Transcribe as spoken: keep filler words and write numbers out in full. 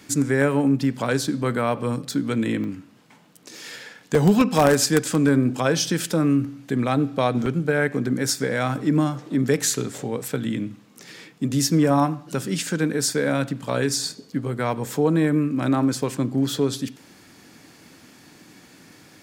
wäre, um die Preisübergabe zu übernehmen. Der Huchelpreis wird von den Preisstiftern, dem Land Baden-Württemberg und dem S W R immer im Wechsel vor, verliehen. In diesem Jahr darf ich für den S W R die Preisübergabe vornehmen. Mein Name ist Wolfgang Gushorst. Ich